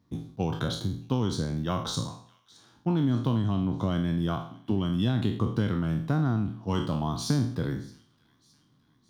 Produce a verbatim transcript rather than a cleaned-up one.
podcastin toiseen jaksoon. Mun nimi on Toni Hannukainen ja tulen jääkiekkotermein tänään hoitamaan sentterin